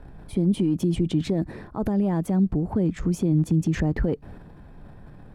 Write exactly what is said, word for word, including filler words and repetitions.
选举继续执政，澳大利亚将不会出现经济衰退。